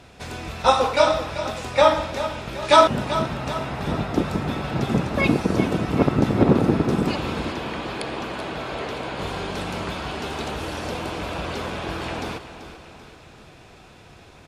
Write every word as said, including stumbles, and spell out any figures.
Uppercut, cut, cut, cut, cut.